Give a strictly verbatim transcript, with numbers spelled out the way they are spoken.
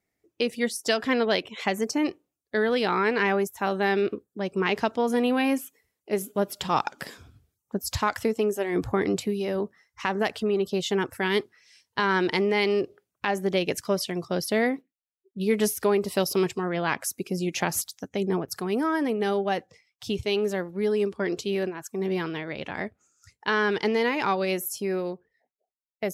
if you're still kind of like hesitant early on, I always tell them, like my couples anyways, is let's talk. Let's talk through things that are important to you. Have that communication up front. Um, and then as the day gets closer and closer, you're just going to feel so much more relaxed because you trust that they know what's going on. They know what key things are really important to you, and that's going to be on their radar. Um, and then I always, too, as